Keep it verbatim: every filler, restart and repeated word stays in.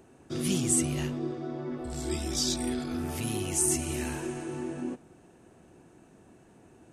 Vizia. Vizia. Vizia.